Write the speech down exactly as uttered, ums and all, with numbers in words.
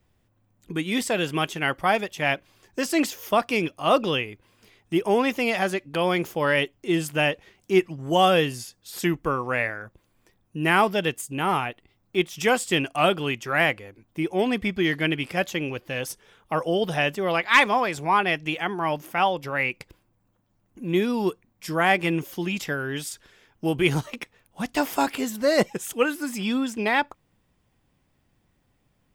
But you said as much in our private chat. This thing's fucking ugly. The only thing it has it going for it is that it was super rare. Now that it's not, it's just an ugly dragon. The only people you're going to be catching with this are old heads who are like, I've always wanted the Emerald Fell Drake. New dragon fleeters will be like, what the fuck is this? What is this used nap?